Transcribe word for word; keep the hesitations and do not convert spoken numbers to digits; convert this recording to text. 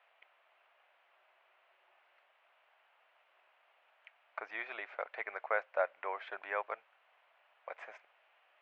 Because usually if I've taken the quest, that door should be open. But since